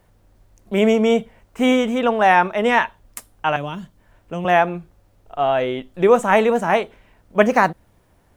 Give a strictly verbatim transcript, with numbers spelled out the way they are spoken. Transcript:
มีมีมีที่ที่โรงแรมไอเนี้ยอะไรวะโรงแรมเอ่อริเวอร์ไซด์ริเวอร์ไซด์บรรยากาศ